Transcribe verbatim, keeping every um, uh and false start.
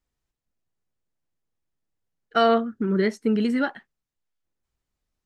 اه، مدرسة انجليزي بقى.